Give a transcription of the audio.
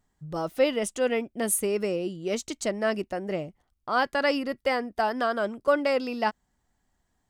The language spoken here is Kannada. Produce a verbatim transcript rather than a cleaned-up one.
ಬಫೆ ರೆಸ್ಟೋರೆಂಟ್‌ನ ಸೇವೆ ಎಷ್ಟ್ ಚೆನ್ನಾಗಿತ್ತಂದ್ರೆ ಆ ಥರ ಇರುತ್ತೆ ಅಂತ ನಾನ್ ಅನ್ಕೊಂಡೇ ಇರ್ಲಿಲ್ಲ.